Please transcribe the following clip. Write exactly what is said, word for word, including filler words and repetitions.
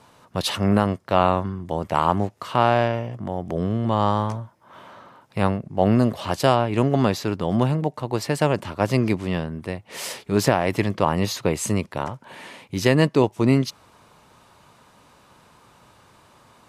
뭐 장난감, 뭐 나무 칼, 뭐 목마, 그냥 먹는 과자 이런 것만 있어도 너무 행복하고 세상을 다 가진 기분이었는데 요새 아이들은 또 아닐 수가 있으니까 이제는 또 본인